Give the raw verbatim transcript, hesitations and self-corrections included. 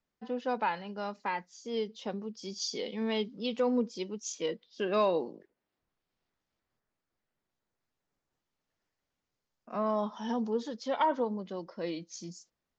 就是要把那个法器全部集齐，因为一周目集不齐，只有呃好像不是，其实二周目就可以集